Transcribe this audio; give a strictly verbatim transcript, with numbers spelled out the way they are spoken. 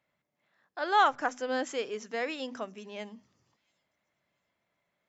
a lot of customers said it's very inconvenient